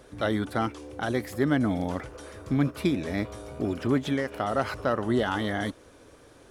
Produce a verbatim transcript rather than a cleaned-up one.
Tayuta, Alex de Menor, Montile, وجوجلي قارخ ترويعي